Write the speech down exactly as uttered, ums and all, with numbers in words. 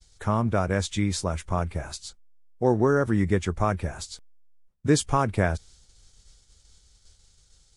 com.sg slash podcasts. Or wherever you get your podcasts. This podcast